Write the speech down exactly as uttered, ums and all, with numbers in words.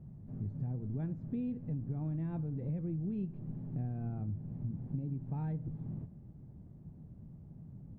You start with one speed and growing up every week, uh, maybe five